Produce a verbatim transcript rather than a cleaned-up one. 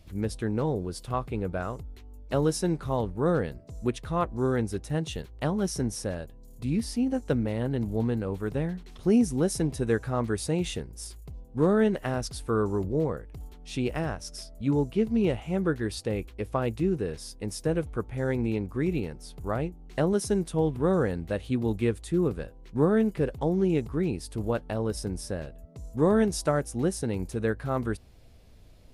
Mister Knoll was talking about? Ellison called Rurin, which caught Rurin's attention. Ellison said, "Do you see that the man and woman over there? Please listen to their conversations." Rurin asks for a reward. She asks, "You will give me a hamburger steak if I do this instead of preparing the ingredients, right?" Ellison told Rurin that he will give two of it. Rurin could only agrees to what Ellison said. Rurin starts listening to their conversation.